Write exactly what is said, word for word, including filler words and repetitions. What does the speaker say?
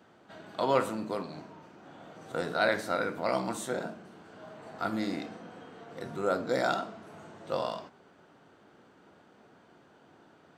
অবর্ষণ করবো। তাই তারেক স্যারের পরামর্শে আমি দূরাগ গয়া তো